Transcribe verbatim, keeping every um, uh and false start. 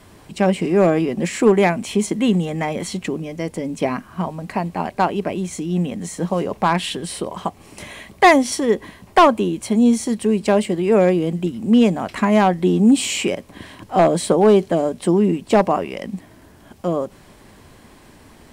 教学幼儿园的数量其实历年来也是逐年在增加。好，我们看到到一百一十一年的时候有八十所。好，但是到底沉浸式族语教学的幼儿园里面呢、哦，它要遴选呃所谓的族语教保员，呃。